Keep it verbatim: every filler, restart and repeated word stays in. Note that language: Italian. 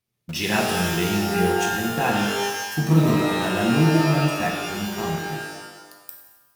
Girato nelle Indie occidentali, fu prodotto dalla Ludwig Manufacturing Company.